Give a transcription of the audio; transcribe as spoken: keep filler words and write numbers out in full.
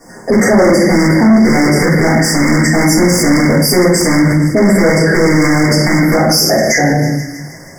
The code can calculate reflection, transmission, absorption, infrared cooling rate, and flux spectra.